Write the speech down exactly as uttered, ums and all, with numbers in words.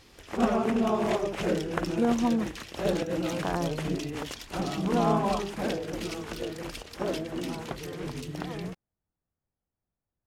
เรื่องห้องใช่